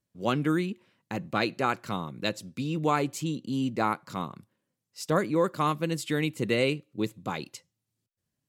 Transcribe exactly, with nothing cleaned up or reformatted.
Wondery at byte dot com. That's B Y T E dot com. Start your confidence journey today with Byte.